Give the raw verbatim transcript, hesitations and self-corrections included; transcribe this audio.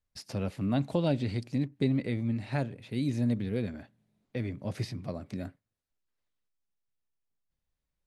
tarafından kolayca hacklenip benim evimin her şeyi izlenebilir öyle mi? Evim, ofisim falan filan.